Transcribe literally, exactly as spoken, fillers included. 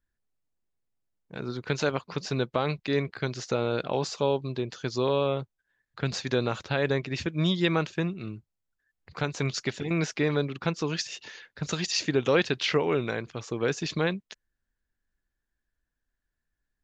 Also du könntest einfach kurz in eine Bank gehen, könntest da ausrauben, den Tresor, könntest wieder nach Thailand gehen. Ich würde nie jemand finden. Du kannst ins Gefängnis gehen, wenn du, du kannst so richtig, kannst so richtig viele Leute trollen einfach so, weißt du, ich mein?